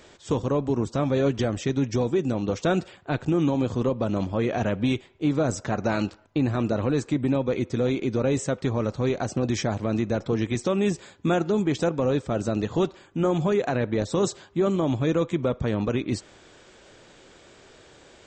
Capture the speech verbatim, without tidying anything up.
سهراب و رستم و یا جمشید و جاوید نام داشتند، اکنون نام خود را به نام‌های عربی عوض کردند. این هم در حالی است که بنا به اطلاع اداره ثبت حالت‌های اسناد شهروندی در تاجیکستان نیز مردم بیشتر برای فرزند خود نام‌های عربی اساس یا نام‌هایی را که به پیامبر